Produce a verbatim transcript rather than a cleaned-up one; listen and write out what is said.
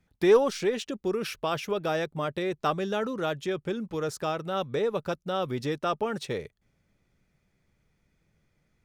તેઓ શ્રેષ્ઠ પુરુષ પાર્શ્વગાયક માટે તામિલનાડુ રાજ્ય ફિલ્મ પુરસ્કારના બે વખતના વિજેતા પણ છે.